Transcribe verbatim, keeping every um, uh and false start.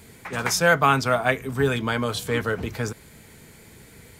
Yeah, the Sarabans are I, really my most favorite because